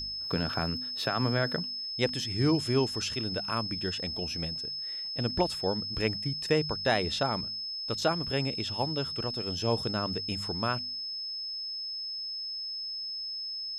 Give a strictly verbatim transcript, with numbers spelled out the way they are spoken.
kunnen gaan samenwerken. Je hebt dus heel veel verschillende aanbieders en consumenten. En een platform brengt die twee partijen samen. Dat samenbrengen is handig doordat er een zogenaamde informatie